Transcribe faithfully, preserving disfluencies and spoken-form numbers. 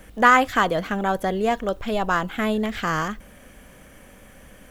ได้ค่ะเดี๋ยวทางเราจะเรียกรถพยาบาลให้นะคะ